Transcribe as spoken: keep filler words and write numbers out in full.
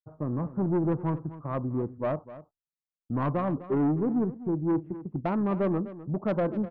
Nasıl bir defansif kabiliyet var? Nadal öyle bir seviyeye çıktı ki ben Nadal'ın bu kadar